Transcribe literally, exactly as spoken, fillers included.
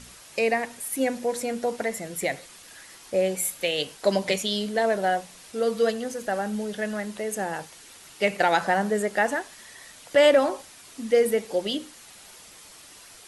era cien por ciento presencial. Este, como que sí, la verdad, los dueños estaban muy renuentes a que trabajaran desde casa, pero desde COVID